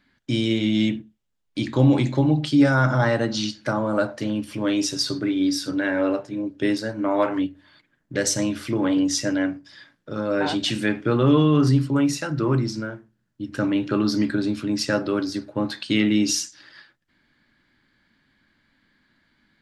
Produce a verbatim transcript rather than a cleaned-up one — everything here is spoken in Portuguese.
E, e como, e como que a, a era digital ela tem influência sobre isso, né? Ela tem um peso enorme dessa influência, né? Ah, a gente vê pelos influenciadores, né? E também pelos micro-influenciadores e o quanto que eles